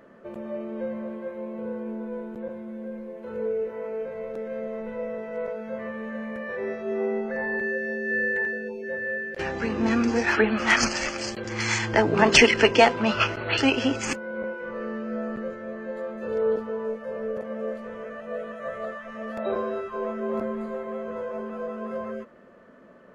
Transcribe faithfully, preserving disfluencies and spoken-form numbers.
Remember, remember, I want you to forget me, please.